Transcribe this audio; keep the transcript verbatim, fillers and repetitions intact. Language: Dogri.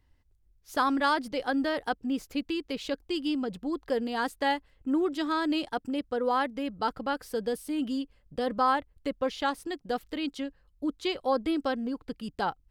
सामराज दे अंदर अपनी स्थिति ते शक्ति गी मजबूत करने आस्तै, नूरजहाँ ने अपने परोआर दे बक्ख बक्ख सदस्यें गी दरबार ते प्रशासनिक दफ्तरें च उच्चे औह्‌दें पर नयुक्त कीता।